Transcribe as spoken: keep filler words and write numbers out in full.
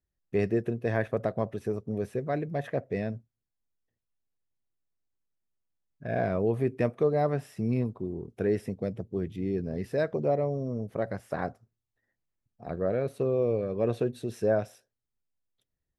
Perder trinta reais pra estar com uma princesa com você vale mais que a pena. É, houve tempo que eu ganhava cinco, três e cinquenta por dia, né? Isso é quando eu era um fracassado. Agora eu sou, agora eu sou de sucesso.